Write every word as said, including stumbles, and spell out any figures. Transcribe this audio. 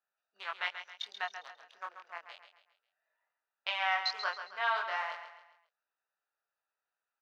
you know, she's messing with him, she's only pretending. And she's letting him know that